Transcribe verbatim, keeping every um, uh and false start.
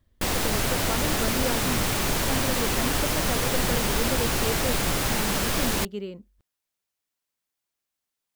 பணம் பலியாகி தங்களுடைய தனிப்பட்ட தகவல்களை இழந்ததைக் கேட்டு நான் மனசு உடைகிறேன்.